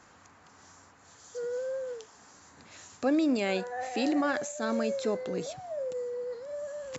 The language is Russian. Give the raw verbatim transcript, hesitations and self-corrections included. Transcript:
поменяй фильма самый теплый